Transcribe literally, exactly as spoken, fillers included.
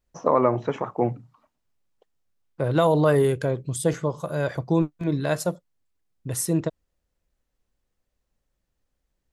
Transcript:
ولا مستشفى حكومي؟ آه، لا والله كانت مستشفى آه، حكومي للأسف. بس أنت